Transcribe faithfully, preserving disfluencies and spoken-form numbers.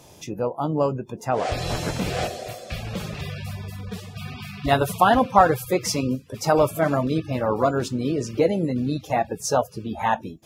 They'll unload the patella. Now, the final part of fixing patellofemoral knee pain or runner's knee is getting the kneecap itself to be happy.